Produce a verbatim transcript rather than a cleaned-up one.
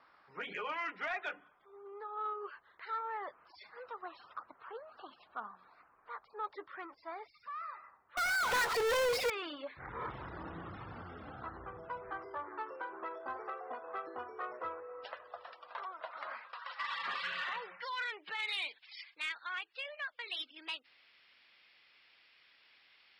Real dragon! No, Parrot. I wonder where she's got the princess from. That's not a princess. That's Lucy! Oh, Gordon Bennett! Now, I do not believe you meant...